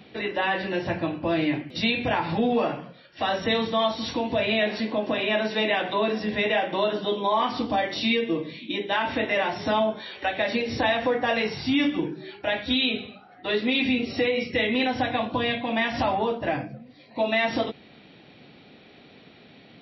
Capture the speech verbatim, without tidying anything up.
nessa campanha, de ir para a rua, fazer os nossos companheiros e companheiras vereadores e vereadoras do nosso partido e da federação, para que a gente saia fortalecido, para que dois mil e vinte e seis termina essa campanha, começa outra, começa do